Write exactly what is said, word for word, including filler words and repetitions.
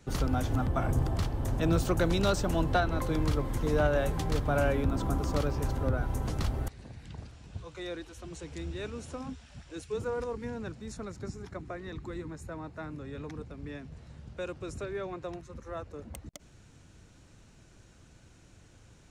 National Park. En nuestro camino hacia Montana tuvimos la oportunidad de, de parar ahí unas cuantas horas y explorar. Ok, ahorita estamos aquí en Yellowstone. Después de haber dormido en el piso en las casas de campaña, el cuello me está matando y el hombro también. Pero pues todavía aguantamos otro rato.